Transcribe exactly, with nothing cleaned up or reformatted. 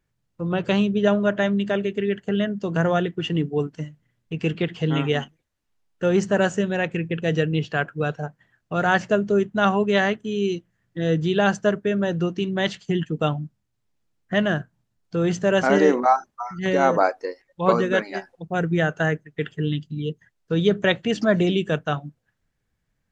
तो मैं कहीं भी जाऊंगा टाइम निकाल के क्रिकेट खेलने, तो घर वाले कुछ नहीं बोलते हैं कि क्रिकेट खेलने हाँ गया। हाँ। तो इस तरह से मेरा क्रिकेट का जर्नी स्टार्ट हुआ था। और आजकल तो इतना हो गया है कि अ, जिला स्तर पे मैं दो तीन मैच खेल चुका हूँ, है ना। तो इस तरह से अरे वाह वाह, क्या मुझे बात है। बहुत बहुत जगह बढ़िया। से ऑफर भी आता है क्रिकेट खेलने के लिए। तो ये प्रैक्टिस मैं डेली करता हूँ।